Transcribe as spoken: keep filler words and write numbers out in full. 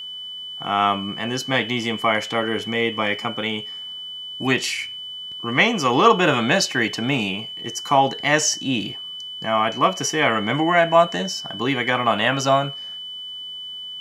Um, and this magnesium fire starter is made by a company which remains a little bit of a mystery to me. It's called S E. Now, I'd love to say I remember where I bought this. I believe I got it on Amazon.